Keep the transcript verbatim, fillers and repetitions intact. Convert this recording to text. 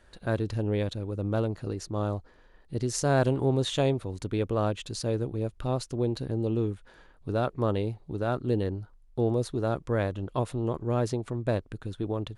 added Henrietta with a melancholy smile. "It is sad and almost shameful to be obliged to say that we have passed the winter in the Louvre, without money, without linen, almost without bread, and often not rising from bed because we wanted